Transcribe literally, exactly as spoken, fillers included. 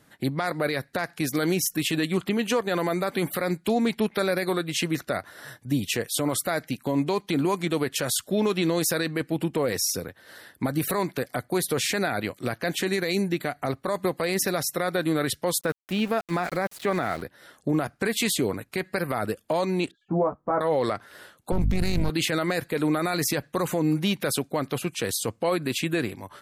I barbari attacchi islamistici degli ultimi giorni hanno mandato in frantumi tutte le regole di civiltà. Dice, sono stati condotti in luoghi dove ciascuno di noi sarebbe potuto essere. Ma di fronte a questo scenario, la cancelliera indica al proprio paese la strada di una risposta attiva ma razionale, una precisione che pervade ogni sua parola. Compiremo, dice la Merkel, un'analisi approfondita su quanto successo, poi decideremo.